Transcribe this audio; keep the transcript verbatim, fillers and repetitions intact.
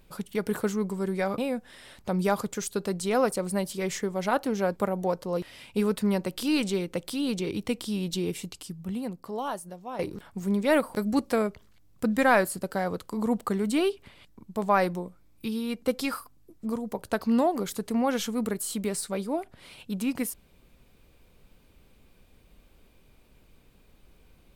Я прихожу и говорю, я умею, там, я хочу что-то делать, а вы знаете, я еще и вожатой уже поработала. И вот у меня такие идеи, такие идеи и такие идеи. Все такие, блин, класс, давай. В универах как будто подбираются такая вот группка людей по вайбу, и таких группок так много, что ты можешь выбрать себе свое и двигаться.